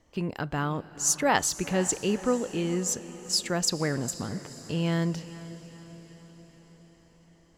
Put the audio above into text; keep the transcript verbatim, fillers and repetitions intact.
talking about stress because April is Stress Awareness Month, and